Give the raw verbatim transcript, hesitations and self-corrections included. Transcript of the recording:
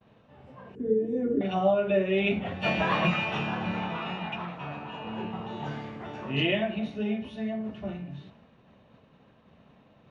Every holiday. Yeah, he sleeps in between us.